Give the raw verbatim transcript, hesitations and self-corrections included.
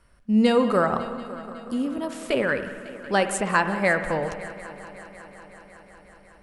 No girl, even a fairy, likes to have her hair pulled.